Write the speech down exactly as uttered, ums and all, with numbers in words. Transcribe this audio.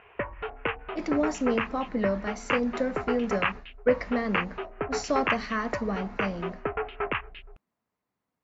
It was made popular by center fielder Rick Manning, who saw the hat while playing.